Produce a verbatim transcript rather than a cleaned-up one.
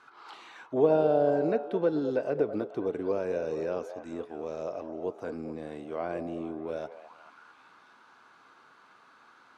ونكتب الأدب، نكتب الرواية يا صديق، والوطن يعاني و